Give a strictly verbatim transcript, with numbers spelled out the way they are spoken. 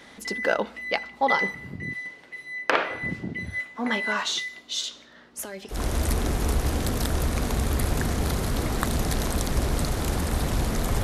to go. Yeah, hold on. Oh my gosh. Shh. Sorry if you...